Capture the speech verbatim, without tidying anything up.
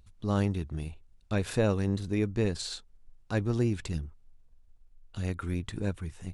blinded me. I fell into the abyss. I believed him. I agreed to everything.